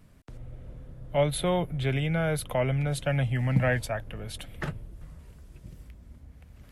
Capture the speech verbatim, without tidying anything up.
Also, Jelena is columnist and a human rights activist.